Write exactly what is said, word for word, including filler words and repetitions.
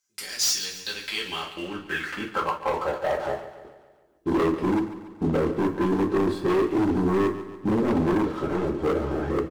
Gas cylinder کے معقول بل کی توقع کرتا تھا، لیکن بڑھتی قیمتوں سے انہیں میرا ملک خراب ہو رہا ہے۔